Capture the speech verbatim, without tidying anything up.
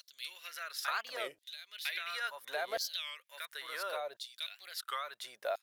में दो हज़ार सात में glamour star of the year का पुरस्कार जीता